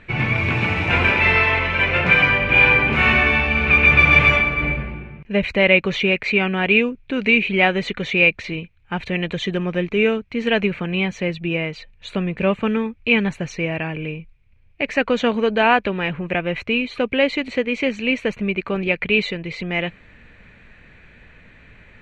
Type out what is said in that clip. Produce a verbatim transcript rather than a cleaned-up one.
Δευτέρα είκοσι έξι Ιανουαρίου του δύο χιλιάδες είκοσι έξι. Αυτό είναι το σύντομο δελτίο της ραδιοφωνίας ες μπι ες. Στο μικρόφωνο η Αναστασία Ράλη. εξακόσια ογδόντα άτομα έχουν βραβευτεί στο πλαίσιο της ετήσιας λίστας τιμητικών διακρίσεων της ημέρας